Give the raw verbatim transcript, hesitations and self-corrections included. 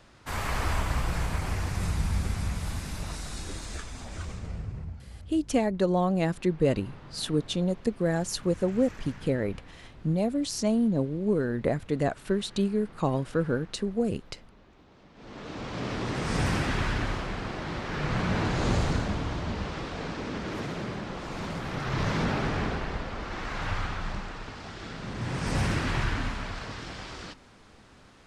He tagged along after Betty, switching at the grass with a whip he carried, never saying a word after that first eager call for her to wait.